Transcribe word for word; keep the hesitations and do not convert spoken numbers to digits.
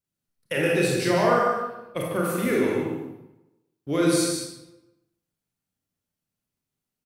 and that this jar of perfume was